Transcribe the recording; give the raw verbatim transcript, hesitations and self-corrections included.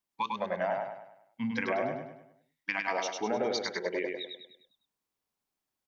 pot nomenar un treball per a cadascuna de les categories.